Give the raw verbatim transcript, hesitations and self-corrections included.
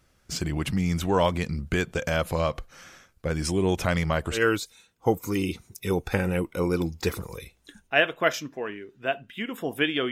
city, which means we're all getting bit the F up by these little tiny microscopes. Hopefully it will pan out a little differently. I have a question for you. That beautiful video